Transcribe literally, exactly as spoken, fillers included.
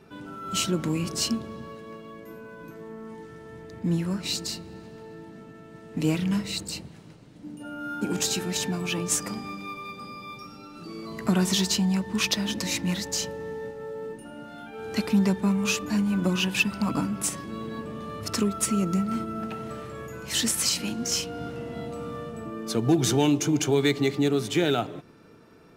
I ślubuję ci miłość, wierność i uczciwość małżeńską oraz, że cię nie opuszczę aż do śmierci. Tak mi dopomóż, Panie Boże Wszechmogący, w Trójcy jedyny i wszyscy święci. Co Bóg złączył, człowiek niech nie rozdziela.